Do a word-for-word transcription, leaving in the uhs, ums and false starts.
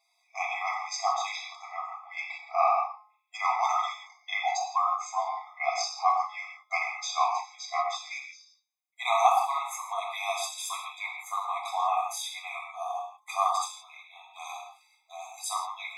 and you're having this conversation with them every week, uh, you know, what are you able to learn from your guests? How can you better yourself through these conversations? You know, I've learned from my guests, just like I'm doing from my clients, you know, uh, constantly, and uh, uh, it's unbelievable.